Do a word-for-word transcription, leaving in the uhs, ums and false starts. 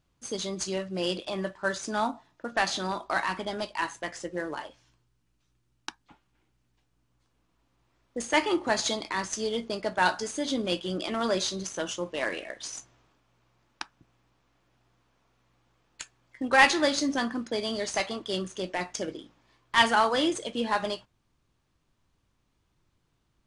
decisions you have made in the personal, professional, or academic aspects of your life. The second question asks you to think about decision-making in relation to social barriers. Congratulations on completing your second Gamescape activity. As always, if you have any